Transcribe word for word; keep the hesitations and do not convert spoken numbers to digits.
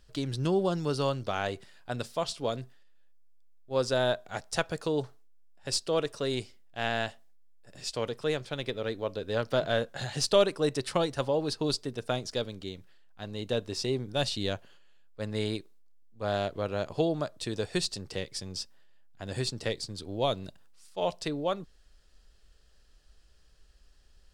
games no one was on by, and the first one was a, a typical historically uh, historically I'm trying to get the right word out there but uh, historically Detroit have always hosted the Thanksgiving game, and they did the same this year when they were, were at home to the Houston Texans, and the Houston Texans won forty-one